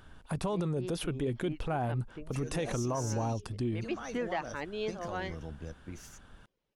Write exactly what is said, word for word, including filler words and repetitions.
I told him that this would be a good plan, but would take a long while to do. Maybe still the honey and so on.